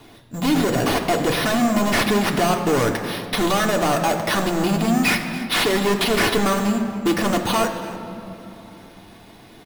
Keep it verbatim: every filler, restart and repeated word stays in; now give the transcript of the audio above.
Visit us at dufresne ministries dot org to learn about upcoming meetings, share your testimony, become a part